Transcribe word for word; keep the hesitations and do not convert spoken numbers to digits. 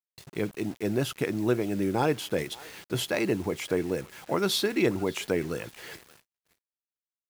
in, in this in living in the United States, the state in which they lived, or the city in which they lived.